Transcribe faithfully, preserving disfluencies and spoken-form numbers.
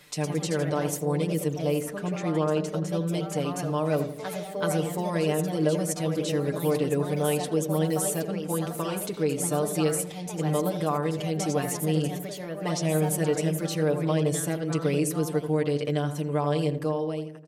Temperature and ice warning is in place countrywide until midday tomorrow. As of four a m, the lowest temperature recorded overnight was minus seven point five degrees Celsius in Mullingar in County Westmeath. Met Éireann said a temperature of minus seven degrees was recorded in Athenry and Galway.